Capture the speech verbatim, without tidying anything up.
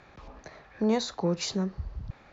мне скучно